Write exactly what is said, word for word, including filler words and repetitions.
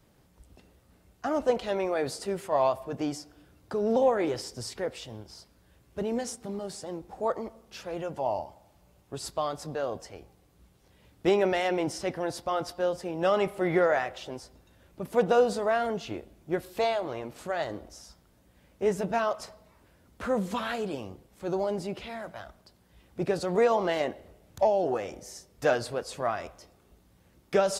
I don't think Hemingway was too far off with these glorious descriptions, but he missed the most important trait of all, responsibility. Being a man means taking responsibility not only for your actions, but for those around you, your family and friends. It is about providing for the ones you care about, because a real man always does what's right. Gus